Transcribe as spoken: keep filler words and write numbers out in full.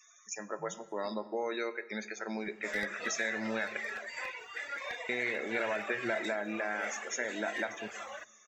siempre pues jugando pollo, que tienes que ser muy, que tienes que ser muy que grabarte la, la, las, o sea, la, las